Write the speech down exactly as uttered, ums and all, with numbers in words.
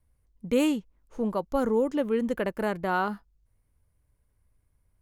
டேய், உங்கப்பா ரோட்ல விழுந்து கிடக்கறார்டா.